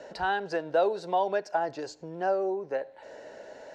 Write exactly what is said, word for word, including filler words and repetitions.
Times in those moments, I just know that